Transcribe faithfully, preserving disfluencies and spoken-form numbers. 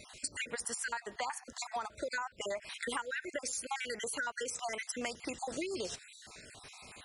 newspapers decide that that's what they want to put out there, and however they slant it is how they slant it to make people read it.